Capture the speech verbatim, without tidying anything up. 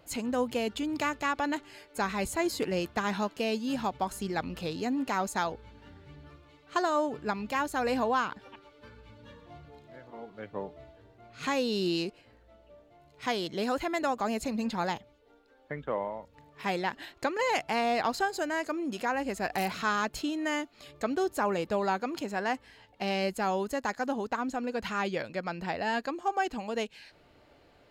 請到嘅專家嘉賓呢，就係西雪梨大學嘅醫學博士林奇恩教授。Hello， 林教授你好啊！你好，你好。係係你好，聽唔聽到我講嘢清唔清楚呢？清楚。係啦，咁咧，誒、呃，我相信咧，咁而家咧，其實誒、呃、夏天咧，咁都就嚟到啦。咁其實咧，誒、呃、就即係大家都好擔心呢個太陽嘅問題啦。咁可唔可以同我哋